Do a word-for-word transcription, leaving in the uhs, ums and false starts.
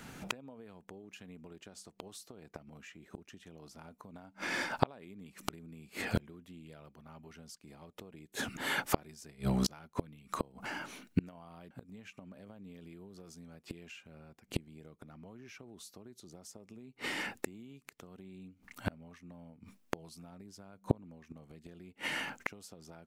Témou jeho poučení boli často postoje tamojších učiteľov zákona, ale aj iných vplyvných ľudí alebo náboženských autorít, farizejov, zákonníkov. No a aj v dnešnom evanjeliu zaznieva tiež taký výrok: na Mojžišovú stolicu zasadli tí, ktorí možno poznali zákon, možno vedeli, čo sa v